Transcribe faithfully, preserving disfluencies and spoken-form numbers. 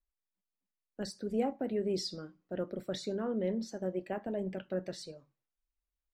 Estudià periodisme, però professionalment s'ha dedicat a la interpretació.